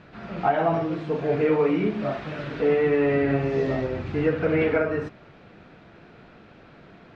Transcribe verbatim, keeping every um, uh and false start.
Aí ela nos socorreu aí. É, queria também agradecer.